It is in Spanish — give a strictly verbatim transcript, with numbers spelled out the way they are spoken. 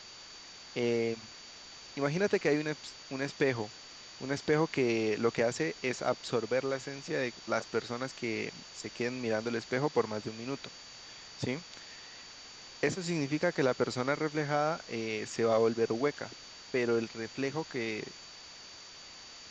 Eh, Imagínate que hay un, eps- un espejo, un espejo que lo que hace es absorber la esencia de las personas que se queden mirando el espejo por más de un minuto, ¿sí? Eso significa que la persona reflejada eh, se va a volver hueca, pero el reflejo que